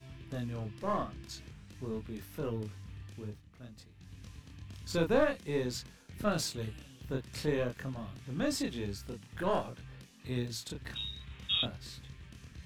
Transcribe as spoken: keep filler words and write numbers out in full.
then your barns will be filled with plenty. So there is, firstly, the clear command. The message is that God is to come first.